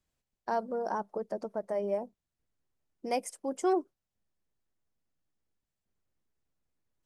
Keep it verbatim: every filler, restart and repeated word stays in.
अब आपको इतना तो पता ही है। नेक्स्ट पूछूं?